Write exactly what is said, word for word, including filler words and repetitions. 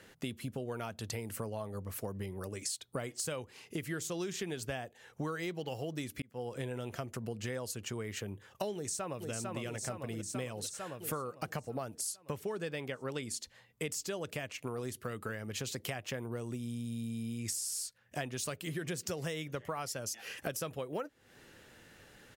the people were not detained for longer before being released, right? So if your solution is that we're able to hold these people in an uncomfortable jail situation, only some of them, the unaccompanied males, for a couple months before they then get released, it's still a catch and release program. It's just a catch and release. And just like you're just delaying the process at some point. One